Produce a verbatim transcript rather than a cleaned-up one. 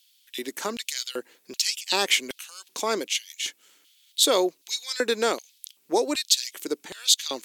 to come together and take action to curb climate change. So, we wanted to know, what would it take for the Paris Conference